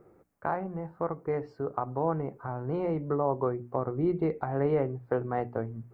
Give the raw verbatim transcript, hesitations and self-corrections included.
Kaj ne forgesu aboni al niaj blogoj por vidi aliajn filmetojn.